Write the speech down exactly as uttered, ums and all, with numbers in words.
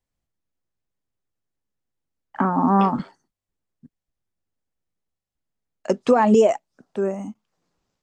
哦，呃，断裂，对。